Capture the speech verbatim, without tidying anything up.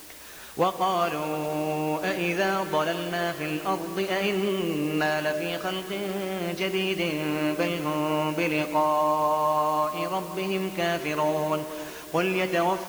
وقالوا أإذا ضللنا في الأرض أإنا لفي خلق جديد بل هم بلقاء ربهم كافرون قل يتوفى